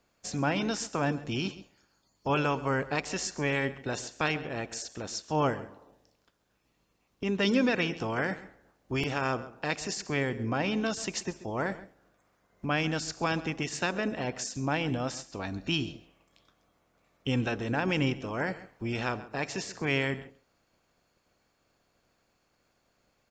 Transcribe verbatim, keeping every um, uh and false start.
is minus twenty all over x squared plus five x plus four. In the numerator, we have x squared minus sixty-four minus quantity seven x minus twenty. In the denominator, we have x squared